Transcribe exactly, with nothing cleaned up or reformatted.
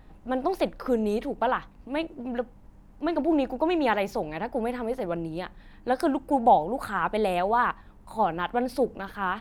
มันต้องเสร็จคืนนี้ถูกปะล่ะไม่ไม่กับพรุ่งนี้กูก็ไม่มีอะไรส่งไงถ้ากูไม่ทำให้เสร็จวันนี้อ่ะแล้วคือลูกกูบอกลูกค้าไปแล้วว่าขอนัดวันศุกร์นะคะ